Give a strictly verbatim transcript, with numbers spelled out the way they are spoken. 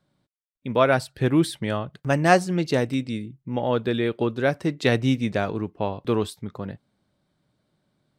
این بار از پروس میاد و نظم جدیدی، معادله قدرت جدیدی در اروپا درست میکنه.